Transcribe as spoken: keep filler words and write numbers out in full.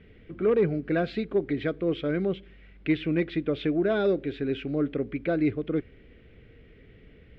Folclore es un clásico que ya todos sabemos que es un éxito asegurado, que se le sumó el Tropical y es otro